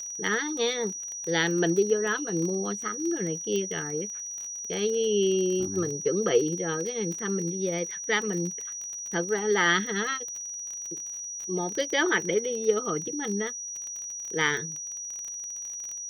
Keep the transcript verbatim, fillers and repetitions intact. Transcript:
Đó ha, là mình đi vô đó mình mua sắm rồi này kia rồi cái Ừm. mình chuẩn bị rồi cái làm sao mình đi về. Thật ra mình thật ra là hả, một cái kế hoạch để đi vô Hồ Chí Minh á là